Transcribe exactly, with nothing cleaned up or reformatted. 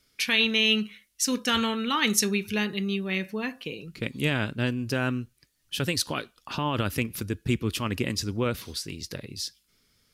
training. It's all done online, so we've learnt a new way of working. Okay, yeah, and um, which I think is quite hard, I think, for the people trying to get into the workforce these days.